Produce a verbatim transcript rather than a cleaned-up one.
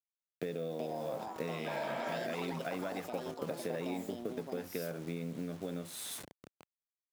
pero eh, hay, hay varias cosas por hacer ahí. Justo te puedes quedar bien unos buenos